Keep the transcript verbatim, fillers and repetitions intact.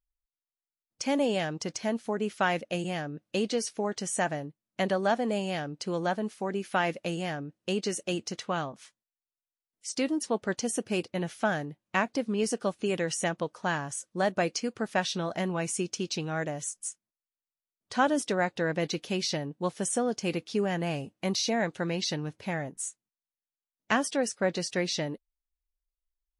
ten A M to ten forty-five A M, ages four to seven, and eleven A M to eleven forty-five A M, ages eight to twelve. Students will participate in a fun, active musical theater sample class led by two professional N Y C teaching artists. Tata's Director of Education will facilitate a Q and A and share information with parents. Asterisk registration